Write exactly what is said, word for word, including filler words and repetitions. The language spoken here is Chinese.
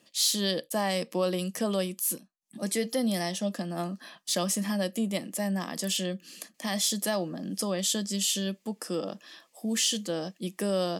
是在柏林克洛伊兹。我觉得对你来说可能熟悉它的地点在哪儿，就是它是在我们作为设计师不可忽视的一个